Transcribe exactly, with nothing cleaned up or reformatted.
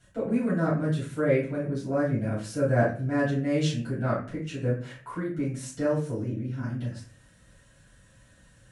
But we were not much afraid when it was light enough so that imagination could not picture them creeping stealthily behind us.